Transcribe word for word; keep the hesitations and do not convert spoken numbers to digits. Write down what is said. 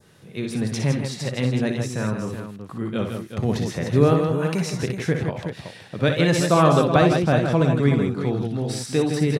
It was an attempt to emulate the sound of, of Portishead, who are, I guess, a bit trip-hop, but in a style that bass player Colin Greenwood called more stilted